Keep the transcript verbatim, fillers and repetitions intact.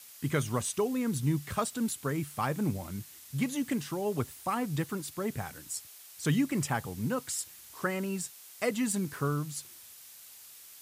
Because Rust-Oleum's new Custom Spray five in one gives you control with five different spray patterns, so you can tackle nooks, crannies, edges, and curves